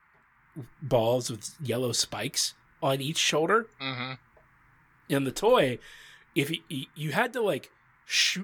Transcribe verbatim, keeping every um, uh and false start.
balls with yellow spikes on each shoulder. Mm-hmm. And the toy, if you, you had to like shoot